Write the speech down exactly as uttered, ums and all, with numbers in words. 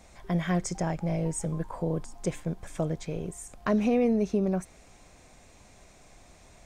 and how to diagnose and record different pathologies. I'm here in the human